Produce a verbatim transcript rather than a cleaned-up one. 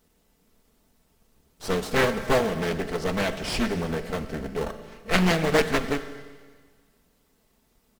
So stay on the phone with me because I'm going to have to shoot them when they come through the door. And then when they come through...